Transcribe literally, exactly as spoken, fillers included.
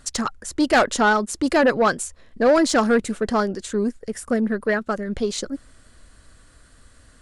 Speak out, child, speak out at once. No one shall hurt you for telling the truth, exclaimed her grandfather impatiently.